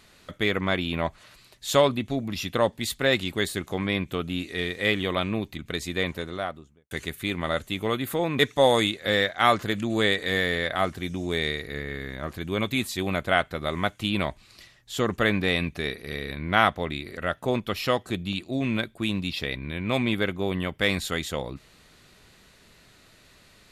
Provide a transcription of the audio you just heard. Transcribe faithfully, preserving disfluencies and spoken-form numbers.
per Marino. Soldi pubblici, troppi sprechi, questo è il commento di eh, Elio Lannutti, il presidente dell'Adusbef, che firma l'articolo di fondo. E poi eh, altre due, eh, altri due, eh, altre due notizie, una tratta dal Mattino, sorprendente, eh, Napoli, racconto shock di un quindicenne, non mi vergogno, penso ai soldi.